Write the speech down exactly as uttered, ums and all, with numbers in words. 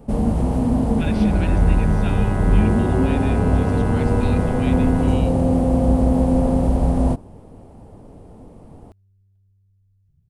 But it's just, I just think it's so beautiful the way that Jesus Christ died, the way that he...